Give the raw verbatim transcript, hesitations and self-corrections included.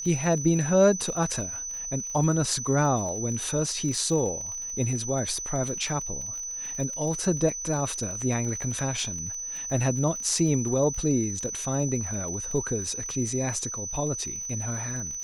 He had been heard to utter an ominous growl when first he saw, in his wife's private chapel, an altar decked after the Anglican fashion, and had not seemed well pleased at finding her with Hooker's ecclesiastical polity in her hand.